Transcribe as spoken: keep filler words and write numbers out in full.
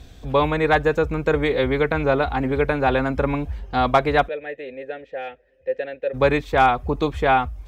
बहमनी राज्याचंच नंतर वि विघटन झालं आणि विघटन झाल्यानंतर मग बाकीचे आपल्याला माहिती आहे निजामशाह, त्याच्यानंतर बरीदशाह, कुतुबशाह,